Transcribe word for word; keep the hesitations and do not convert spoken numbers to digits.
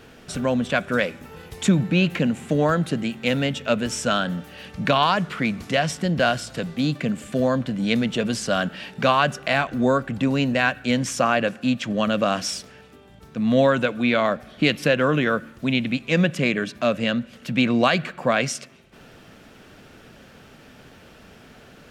in Romans chapter eight. To be conformed to the image of his Son. God predestined us to be conformed to the image of his Son. God's at work doing that inside of each one of us. The more that we are, he had said earlier, we need to be imitators of him, to be like Christ.